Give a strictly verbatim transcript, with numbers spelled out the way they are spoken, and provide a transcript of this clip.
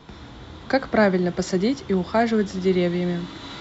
как правильно посадить и ухаживать за деревьями